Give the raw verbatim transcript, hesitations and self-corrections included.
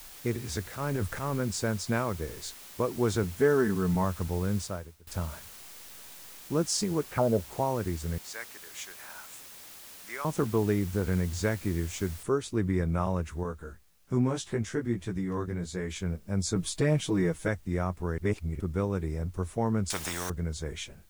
It is a kind of common sense nowadays, but was a very remarkable insight at the time. Let's see what kind of qualities an executive should have. The author believed that an executive should firstly be a knowledge worker, who must contribute to the organization and substantially affect the operating capability and performance of the organization.